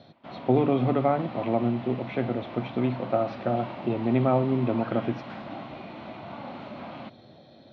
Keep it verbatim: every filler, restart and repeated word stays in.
Spolurozhodování Parlamentu o všech rozpočtových otázkách je minimálním demokratickým